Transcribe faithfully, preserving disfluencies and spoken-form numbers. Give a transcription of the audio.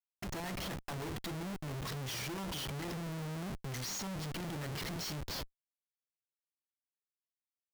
spectacle a obtenu le prix Georges Bermigny du syndicat de la critique.